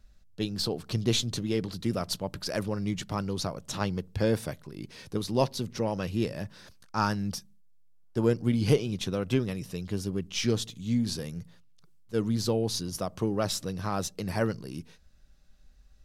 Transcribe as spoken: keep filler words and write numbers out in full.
being sort of conditioned to be able to do that spot because everyone in New Japan knows how to time it perfectly. There was lots of drama here, and they weren't really hitting each other or doing anything because they were just using the resources that pro wrestling has inherently